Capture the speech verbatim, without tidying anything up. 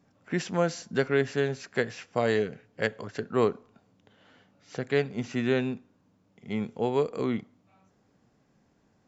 Christmas decorations catch fire at Orchard Road second incident in over a week